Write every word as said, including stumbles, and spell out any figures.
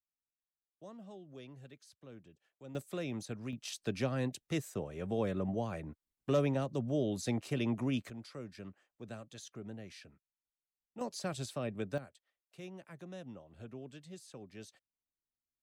One whole wing had exploded when the flames had reached the giant pithoi of oil and wine, blowing out the walls and killing Greek and Trojan without discrimination. Not satisfied with that, King Agamemnon had ordered his soldiers